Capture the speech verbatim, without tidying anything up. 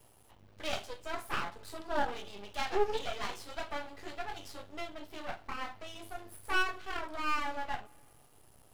เปลี่ยนชุดเจ้าสาวทุกชั่วโมงเลยดีไหมแกแบบมีหลายๆชุดแบบตอนกลางคืนก็เป็นอีกชุดนึงเป็นฟีลแบบปาร์ตี้สั้นๆฮาวายมาแบบ